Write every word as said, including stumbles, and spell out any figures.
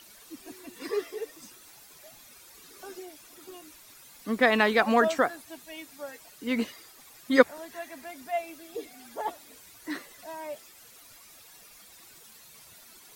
Okay, now you got more truck. You, you. I look like a big baby. All right.